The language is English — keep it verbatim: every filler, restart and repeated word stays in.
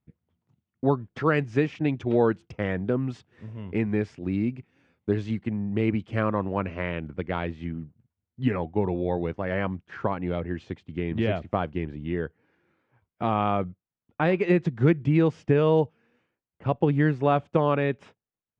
we're transitioning towards tandems mm-hmm. in this league. There's you can maybe count on one hand the guys you you know go to war with. Like I am trotting you out here sixty games, yeah. sixty-five games a year. Uh, I think it's a good deal still. Couple years left on it.